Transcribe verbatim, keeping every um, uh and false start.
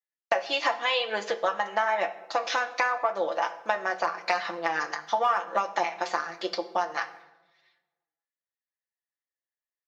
แต่ที่ทำให้รู้สึกว่ามันได้แบบค่อนข้างก้าวกระโดดอะมันมาจากการทำงานอะเพราะว่าเราแตะภาษาอังกฤษทุกวันอะ